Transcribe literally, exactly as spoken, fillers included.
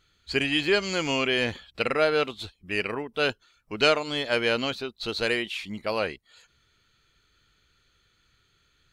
Средиземное море, траверс Бейрута, ударный авианосец «Цесаревич Николай».